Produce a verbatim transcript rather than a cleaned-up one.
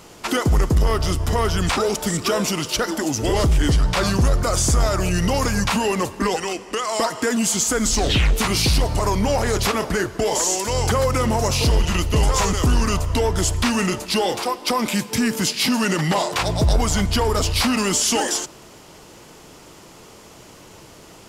Step with the purges, purging, roasting, jam should've checked it was working. And you rep that side when you know that you grew on the block. You know better. Back then you used to send some to the shop. I don't know how you're trying to play boss. Tell them how I showed you the dog. I'm through with the dog, it's doing the job. Chunky teeth is chewing him up. I, I was in jail, that's true to his socks.